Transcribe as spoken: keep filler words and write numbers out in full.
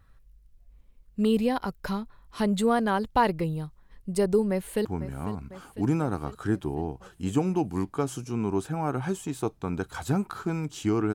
ਮੇਰੀਆਂ ਅੱਖਾਂ ਹੰਝੂਆਂ ਨਾਲ ਭਰ ਗਈਆਂ ਜਦੋਂ ਮੈਂ 필름 보면 우리나라가 그래도 이 정도 물가 수준으로 생활을 할 수 있었던데 가장 큰 기여를